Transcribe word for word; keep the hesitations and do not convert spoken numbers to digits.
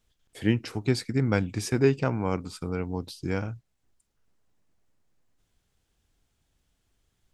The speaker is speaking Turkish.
Fringe çok eski değil mi? Ben lisedeyken vardı sanırım o dizi ya.